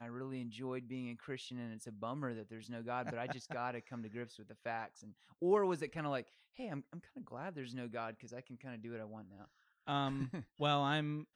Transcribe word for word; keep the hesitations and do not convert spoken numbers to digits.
I really enjoyed being a Christian, and it's a bummer that there's no God, but I just got to come to grips with the facts. And or was it kind of like, hey, I'm I'm kind of glad there's no God because I can kind of do what I want now? Um, well, I'm